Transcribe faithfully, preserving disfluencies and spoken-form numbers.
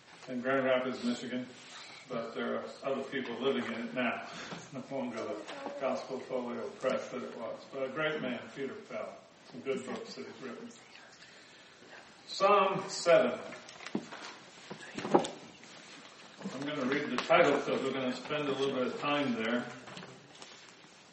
in Grand Rapids, Michigan, but there are other people living in it now. No longer the Gospel Folio Press that it was. But a great man, Peter Pell. Some good books that he's written. Psalm seven. I'm going to read the title because we're going to spend a little bit of time there.